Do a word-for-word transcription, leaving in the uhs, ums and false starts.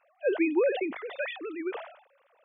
I've been working professionally with